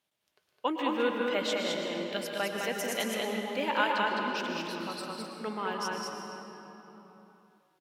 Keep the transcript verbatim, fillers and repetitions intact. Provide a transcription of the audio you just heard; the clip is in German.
Und wir würden feststellen, dass bei Gesetzesänderungen derartige Umstellungskosten normal sind.